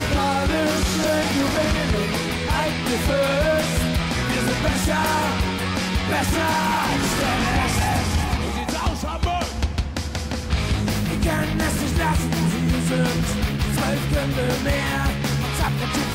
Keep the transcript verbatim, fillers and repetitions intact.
Alles schön, du wenig, eingeführt. Wir sind besser, besser als der Rest. Wie sieht's aus, Hamburg? Wir können es nicht lassen, sie sind zwölf Gründe mehr.